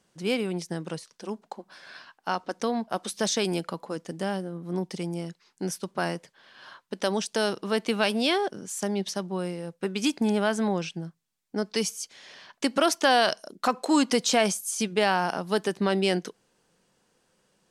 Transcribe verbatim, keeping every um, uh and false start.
дверью, не знаю, бросил трубку, а потом опустошение какое-то, да, внутреннее наступает. Потому что в этой войне с самим собой победить невозможно. Ну, то есть ты просто какую-то часть себя в этот момент